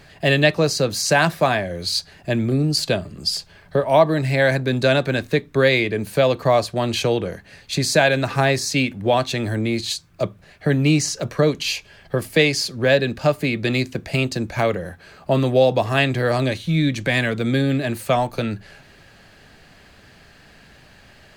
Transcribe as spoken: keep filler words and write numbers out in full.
and a necklace of sapphires and moonstones. Her auburn hair had been done up in a thick braid and fell across one shoulder. She sat in the high seat watching her niece, uh, her niece approach, her face red and puffy beneath the paint and powder. On the wall behind her hung a huge banner, the moon and falcon